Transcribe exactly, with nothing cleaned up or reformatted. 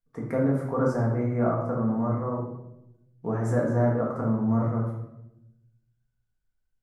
بتتكلم في كرة ذهبية أكتر من مرة وحذاء ذهبي أكتر من مرة.